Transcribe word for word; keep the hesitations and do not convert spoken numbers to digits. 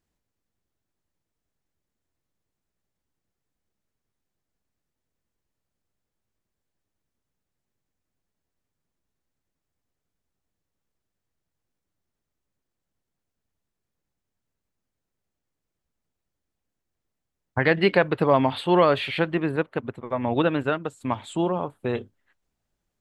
الحاجات دي كانت بتبقى محصورة، الشاشات دي بالذات كانت بتبقى موجودة من زمان بس محصورة في